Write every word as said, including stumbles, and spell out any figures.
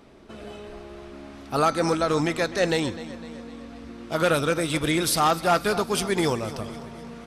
हालांकि मुल्ला रूमी कहते हैं नहीं, अगर हजरत जिब्रील साथ जाते तो कुछ भी नहीं होना था।